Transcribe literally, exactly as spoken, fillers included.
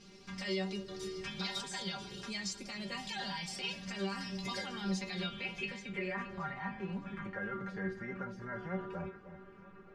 Καλλιόπη. Γεια σου, Καλλιόπη. Γεια σου, τι κάνετε? Καλά, εσύ? Καλά. Πόσο χρόνο είσαι, Καλλιόπη? είκοσι τρία. Ωραία, τι? Η Καλλιόπη, ξέρεις τι, ήταν στην αρχαιότητα.